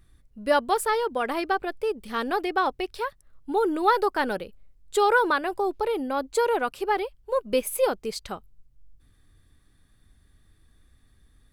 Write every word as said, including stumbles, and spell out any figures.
ବ୍ୟବସାୟ ବଢ଼ାଇବା ପ୍ରତି ଧ୍ୟାନ ଦେବା ଅପେକ୍ଷା ମୋ ନୂଆ ଦୋକାନରେ ଚୋରମାନଙ୍କ ଉପରେ ନଜର ରଖିବାରେ ମୁଁ ବେଶୀ ଅତିଷ୍ଠ।